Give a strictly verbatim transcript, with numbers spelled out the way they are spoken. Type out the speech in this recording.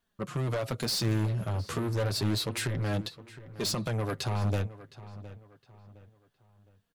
prove efficacy, uh, prove that it's a useful treatment, is something over time that